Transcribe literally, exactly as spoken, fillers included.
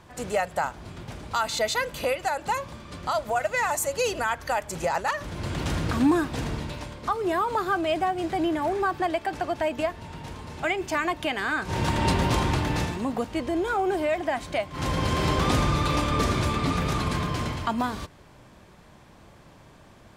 ಆಡ್ತಿದ್ಯಾ ಅಂತ ಆ ಶಶಾಂಕ್ ಹೇಳ್ದ ಅಂತ ಆ ಒಡವೆ ಆಸೆಗೆ ಈ ನಾಟಕ ಆಡ್ತಿದ್ಯಾ ಅಲ್ಲ ಅಮ್ಮ ಅವ್ನು ಯಾವ ಮಹಾ ಮೇಧಾವಿ ಅಂತ ನೀನು ಅವನ ಮಾತನ್ನ ಲೆಕ್ಕಕ್ಕೆ ತಗೋತಾ ಇದೆಯಾ ಅವನೇನು ಚಾಣಕ್ಯನಾ ನಮಗೆ ಗೊತ್ತಿದ್ದನ್ನ ಅವನು ಹೇಳ್ದ ಅಷ್ಟೇ ಅಮ್ಮ